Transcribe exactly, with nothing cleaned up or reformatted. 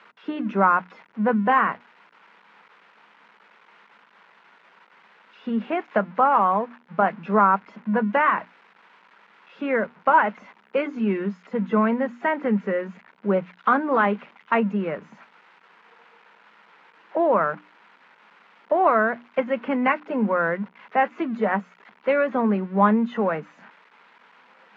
He dropped the bat. He hit the ball but dropped the bat. Here, but is used to join the sentences with unlike ideas. Or. Or is a connecting word that suggests there is only one choice.